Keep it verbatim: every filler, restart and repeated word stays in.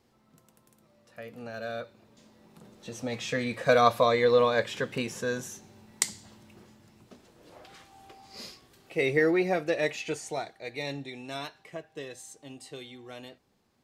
Tighten that up. Just make sure you cut off all your little extra pieces. Okay, here we have the extra slack. Again, do not cut this until you run it